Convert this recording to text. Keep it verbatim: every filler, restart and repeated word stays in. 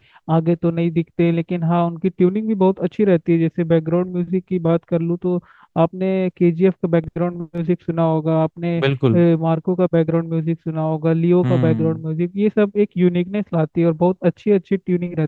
आगे तो नहीं दिखते, लेकिन हाँ उनकी ट्यूनिंग भी बहुत अच्छी रहती है। जैसे बैकग्राउंड म्यूजिक की बात कर लूँ तो आपने केजीएफ का बैकग्राउंड म्यूजिक सुना होगा, आपने बिल्कुल। ए, मार्को का बैकग्राउंड म्यूजिक सुना होगा, लियो का बैकग्राउंड हम्म। म्यूजिक, ये सब एक यूनिकनेस लाती है और बहुत अच्छी अच्छी ट्यूनिंग रहती